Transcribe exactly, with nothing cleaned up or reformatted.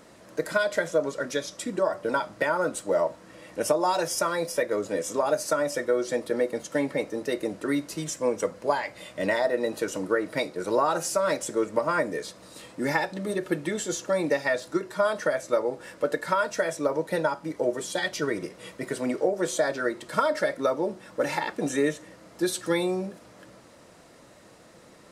The contrast levels are just too dark. They're not balanced well. There's a lot of science that goes in this. There's a lot of science that goes into making screen paint, then taking three teaspoons of black and adding into some gray paint. There's a lot of science that goes behind this. You have to be to produce a screen that has good contrast level, but the contrast level cannot be oversaturated. Because when you oversaturate the contrast level, what happens is the screen